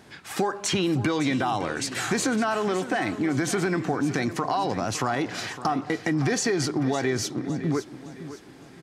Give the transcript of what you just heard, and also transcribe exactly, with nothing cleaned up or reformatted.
fourteen billion dollars. This is not a little thing. You know, this is an important thing for all of us, right? Um, and, and this is what is... What,